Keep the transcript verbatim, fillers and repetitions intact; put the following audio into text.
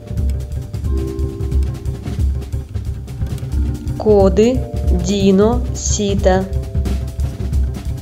коды дино сита.